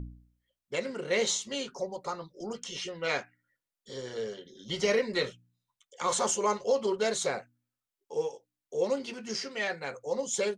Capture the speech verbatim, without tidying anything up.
Benim resmi komutanım, ulu kişim ve e, liderimdir. Asas olan odur derse, o, onun gibi düşünmeyenler, onun sev,